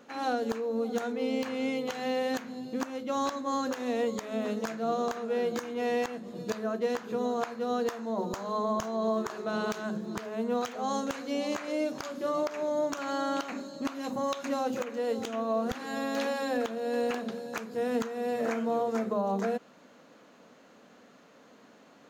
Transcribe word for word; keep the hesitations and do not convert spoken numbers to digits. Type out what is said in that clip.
Ayu yamine yu jomone ye nado vejine bela de cho ajo de mo beba yenyo oveji khuduma ne khoja shode jo hai che mo me bae